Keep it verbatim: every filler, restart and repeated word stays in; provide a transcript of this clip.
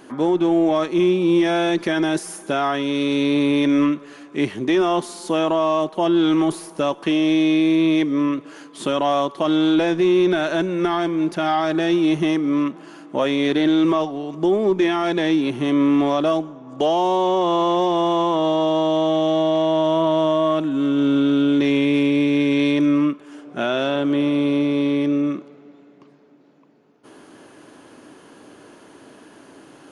نعبد وإياك نستعين اهدنا الصراط المستقيم صراط الذين أنعمت عليهم غير المغضوب عليهم ولا الضالين آمين.